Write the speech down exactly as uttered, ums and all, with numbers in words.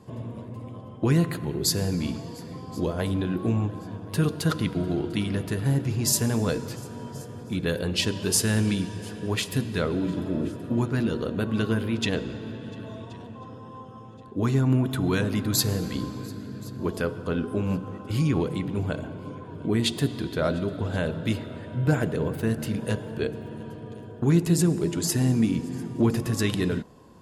ويكبر سامي، وعين الأم ترتقبه طيلة هذه السنوات، إلى أن شب سامي واشتد عوده وبلغ مبلغ الرجال. ويموت والد سامي، وتبقى الأم هي وابنها، ويشتد تعلقها به بعد وفاة الأب. ويتزوج سامي وتتزين